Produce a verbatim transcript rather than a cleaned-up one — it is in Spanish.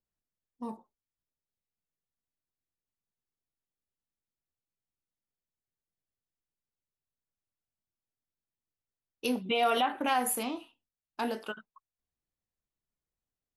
Oh, y veo la frase al otro.